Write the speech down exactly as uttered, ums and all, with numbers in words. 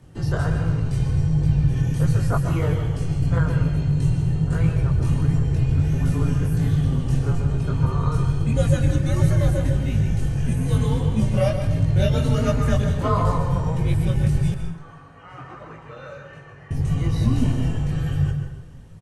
Sa ano, sa sasakyan na ay nakuloy, nakuloy kasi sa mga... Hindi ka sabi ko, hindi ka sabi ko, yung ano, yung truck, kaya ka naman ako sa akin. Oo, oo, oo.